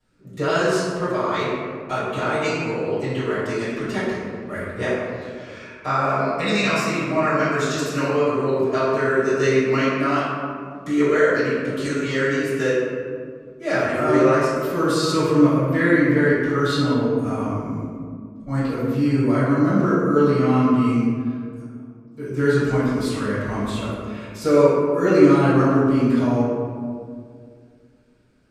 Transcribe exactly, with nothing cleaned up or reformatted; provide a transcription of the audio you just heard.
does provide a guiding role in directing and protecting, right? Yeah. Um, anything else that you want our members just to know about the role of elder that they might not be aware of? Any peculiarities that, yeah, you realize? Uh, first, so from a very, very personal um, point of view, I remember early on being, there's a point to the story, I promise you. So early on, I remember being called